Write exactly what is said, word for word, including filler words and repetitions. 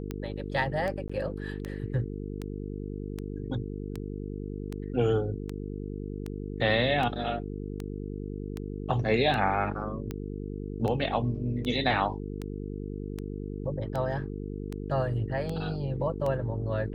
Này đẹp trai thế cái kiểu. Ừ. Thế ờ, ông thấy hả, bố mẹ ông như thế nào? Bố mẹ tôi á, tôi thì thấy À, bố tôi là một người